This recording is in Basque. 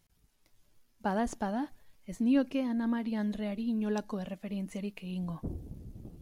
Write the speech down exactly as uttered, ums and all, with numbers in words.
Badaezpada, ez nioke Ana Maria andreari inolako erreferentziarik egingo.